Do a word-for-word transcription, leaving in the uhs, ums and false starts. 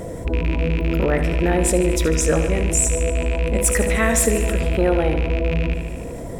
recognizing its resilience, its capacity for healing,